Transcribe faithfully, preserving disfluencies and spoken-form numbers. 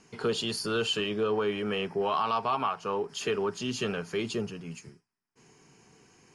克西斯是一个位于美国阿拉巴马州切罗基县的非建制地区。